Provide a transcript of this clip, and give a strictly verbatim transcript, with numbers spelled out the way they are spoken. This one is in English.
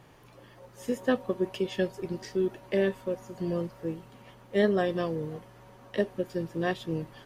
Sister publications include "Air Forces Monthly", "Airliner World", "Airport International",